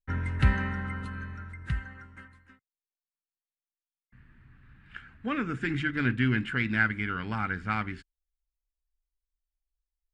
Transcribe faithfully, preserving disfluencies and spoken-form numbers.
One of the things you're going to do in Trade Navigator a lot is obviously